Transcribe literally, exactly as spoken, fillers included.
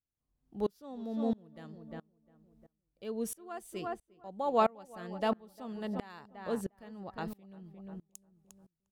bosom mumu mudam ewusi wase obawar wasanda bosom na da ozikan wa afinum